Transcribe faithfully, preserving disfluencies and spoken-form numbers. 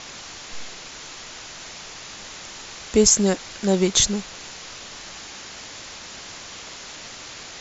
песня навечно